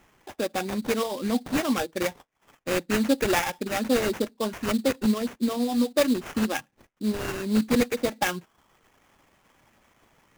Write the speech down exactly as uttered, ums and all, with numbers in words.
pero también quiero, no quiero malcriar. Eh, pienso que la crianza debe ser consciente y no es no, no permisiva, ni, ni tiene que ser tan